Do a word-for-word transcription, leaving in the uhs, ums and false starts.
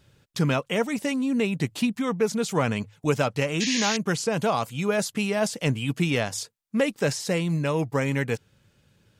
to mail everything you need to keep your business running with up to eighty-nine percent off U S P S and U P S. Make the same no-brainer decision.